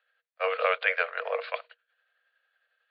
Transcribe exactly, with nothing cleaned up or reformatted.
I would, I would think that would be a lot of fun.